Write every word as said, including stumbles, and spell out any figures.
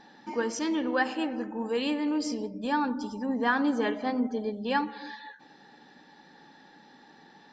Deg wassan lwaḥid, deg ubrid n usbeddi n tegduda n yizerfan n tlelli.